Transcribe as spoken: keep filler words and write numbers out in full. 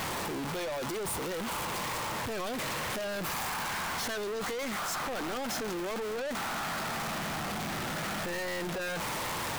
it would be ideal for them. Anyway, uh, let's have a look here. It's quite nice, there's a wattle there. And uh,